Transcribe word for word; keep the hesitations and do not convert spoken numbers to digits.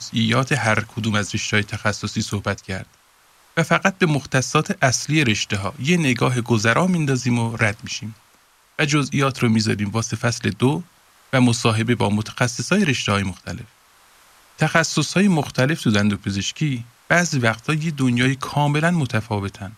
جزئیات هر کدوم از رشته‌های تخصصی صحبت کرد و فقط به مختصات اصلی رشته‌ها یه نگاه گذرا میندازیم و رد میشیم و جزئیات رو میذاریم واسه فصل دو و مصاحبه با متخصصای رشته‌های مختلف. تخصصهای مختلف تو دندونپزشکی بعضی وقتا یه دنیای کاملا متفاوتن